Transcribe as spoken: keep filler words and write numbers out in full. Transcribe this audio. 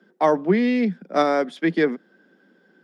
are we, uh, speaking of